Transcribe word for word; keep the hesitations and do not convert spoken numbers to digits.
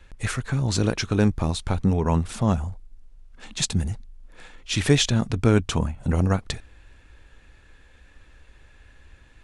if Raquel's electrical impulse pattern were on file. Just a minute. She fished out the bird toy and unwrapped it.